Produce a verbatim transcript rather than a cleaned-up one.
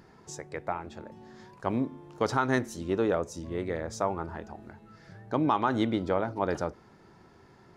食嘅單出嚟。咁個餐廳自己都有自己嘅收銀系統嘅。咁慢慢演變咗咧，我哋就